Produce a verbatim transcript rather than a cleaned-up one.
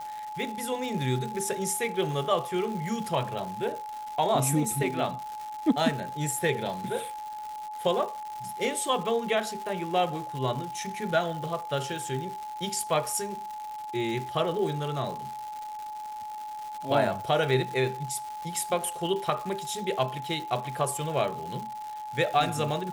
Ve biz onu indiriyorduk. Mesela Instagram'ına da atıyorum Utagram'dı. Ama aslında Instagram. Aynen Instagram'dı. Falan. En son ben onu gerçekten yıllar boyu kullandım. Çünkü ben onda hatta şöyle söyleyeyim. Xbox'ın e, paralı oyunlarını aldım. Bayağı Aa. para verip evet Xbox kolu takmak için bir aplike, aplikasyonu vardı onun. Ve aynı Hı-hı. zamanda bir